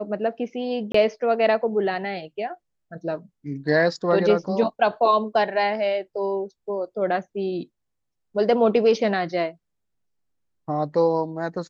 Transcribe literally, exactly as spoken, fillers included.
मतलब किसी गेस्ट वगैरह को बुलाना है क्या? मतलब गेस्ट तो वगैरह जिस को। जो परफॉर्म कर रहा है तो उसको थोड़ा सी बोलते मोटिवेशन आ जाए। हाँ तो मैं तो